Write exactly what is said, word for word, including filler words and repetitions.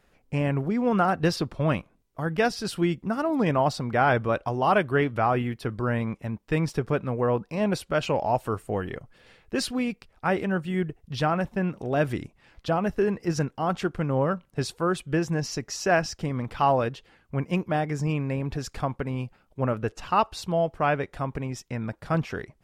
and we will not disappoint. Our guest this week, not only an awesome guy, but a lot of great value to bring and things to put in the world and a special offer for you. This week, I interviewed Jonathan Levy. Jonathan is an entrepreneur. His first business success came in college when Inc magazine named his company one of the top small private companies in the country.